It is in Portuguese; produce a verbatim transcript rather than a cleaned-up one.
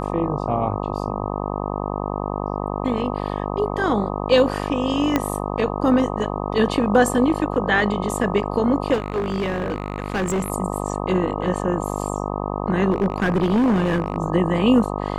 fez essa arte, assim? Sim. Então, eu fiz, eu come... eu tive bastante dificuldade de saber como que eu ia fazer esses, essas, né, o quadrinho, os desenhos.